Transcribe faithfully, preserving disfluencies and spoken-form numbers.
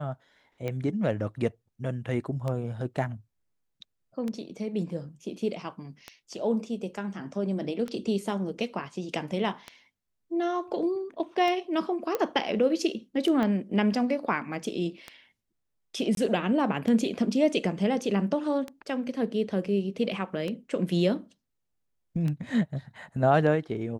Ờ, em dính vào đợt dịch nên thi cũng hơi hơi căng. Không, chị thấy bình thường, chị thi đại học, chị ôn thi thì căng thẳng thôi, nhưng mà đến lúc chị thi xong rồi kết quả chị chỉ cảm thấy là nó cũng ok, nó không quá là tệ đối với chị, nói chung là nằm trong cái khoảng mà chị chị dự đoán là bản thân chị, thậm chí là chị cảm thấy là chị làm tốt hơn trong cái thời kỳ thời kỳ thi đại học đấy, trộm vía. Nói với chị một